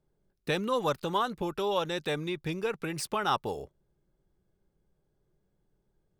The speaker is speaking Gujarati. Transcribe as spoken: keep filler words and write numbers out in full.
તેમનો વર્તમાન ફોટો અને તેમની ફિંગરપ્રિન્ટ્સ પણ આપો.